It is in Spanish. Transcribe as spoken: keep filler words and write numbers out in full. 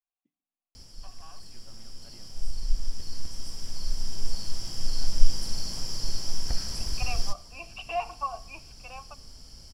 Discrepo, discrepo.